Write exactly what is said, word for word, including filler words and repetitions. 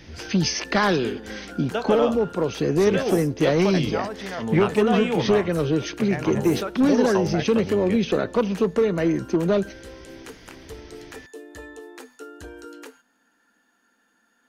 fiscal y cómo proceder frente a ella. Yo por eso quisiera que nos explique, después de las decisiones que hemos visto, la Corte Suprema y el Tribunal